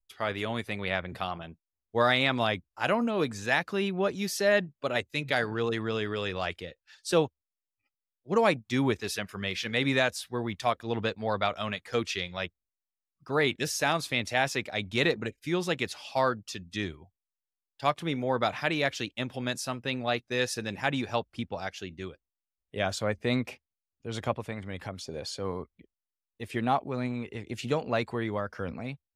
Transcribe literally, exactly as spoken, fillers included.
It's probably the only thing we have in common, where I am like, I don't know exactly what you said, but I think I really, really, really like it. So what do I do with this information? Maybe that's where we talk a little bit more about Own It coaching. Like, great, this sounds fantastic. I get it, but it feels like it's hard to do. Talk to me more about how do you actually implement something like this? And then how do you help people actually do it? Yeah. So I think there's a couple of things when it comes to this. So if you're not willing, if, if you don't like where you are currently,